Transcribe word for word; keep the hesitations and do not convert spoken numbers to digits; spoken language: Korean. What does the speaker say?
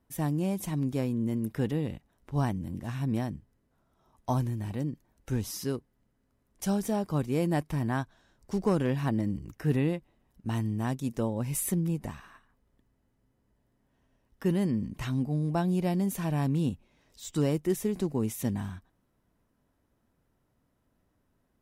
상에 잠겨있는 글을 보았는가 하면 어느 날은 불쑥 저자거리에 나타나 구걸을 하는 그를 만나기도 했습니다. 그는 당공방이라는 사람이 수도에 뜻을 두고 있으나